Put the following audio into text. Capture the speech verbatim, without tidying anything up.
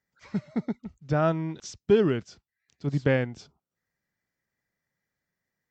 Dann Spirit, so die Band.